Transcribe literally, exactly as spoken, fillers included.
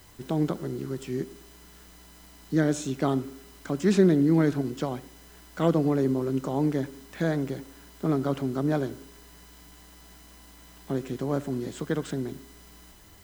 當得榮耀嘅主。以下嘅時間，求主聖靈與我哋同在，教導我哋無論講嘅、聽嘅，都能夠同感一靈。我哋祈禱係奉耶穌基督聖名。